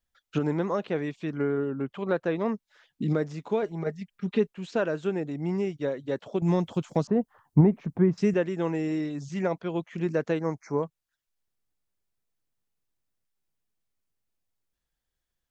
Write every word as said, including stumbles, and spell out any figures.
J'en ai même un qui avait fait le, le tour de la Thaïlande. Il m'a dit quoi? Il m'a dit que Phuket, tout ça, la zone, elle est minée. Il y a, il y a trop de monde, trop de Français. Mais tu peux essayer d'aller dans les îles un peu reculées de la Thaïlande, tu vois.